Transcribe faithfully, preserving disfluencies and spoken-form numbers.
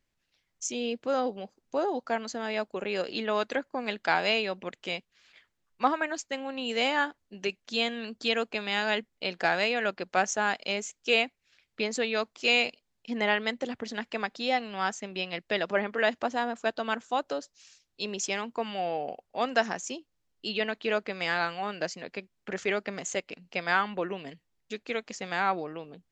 Sí, puedo, bu- puedo buscar, no se me había ocurrido. Y lo otro es con el cabello, porque más o menos tengo una idea de quién quiero que me haga el, el cabello. Lo que pasa es que pienso yo que generalmente las personas que maquillan no hacen bien el pelo. Por ejemplo, la vez pasada me fui a tomar fotos y me hicieron como ondas así. Y yo no quiero que me hagan ondas, sino que prefiero que me sequen, que me hagan volumen. Yo quiero que se me haga volumen.